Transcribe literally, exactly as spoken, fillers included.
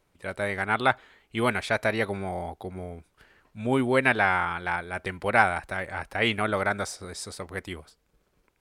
trata de ganarla. Y bueno, ya estaría como, como muy buena la, la, la temporada hasta, hasta ahí, ¿no? Logrando esos, esos objetivos.